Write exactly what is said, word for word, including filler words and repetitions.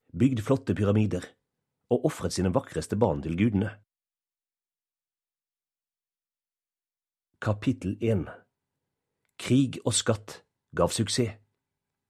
bygd flotte pyramider og offret sine vakreste barn til gudene. Kapittel én. Krig og skatt gav suksess.